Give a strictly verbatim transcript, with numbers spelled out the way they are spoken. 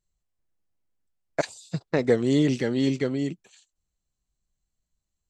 جميل جميل جميل.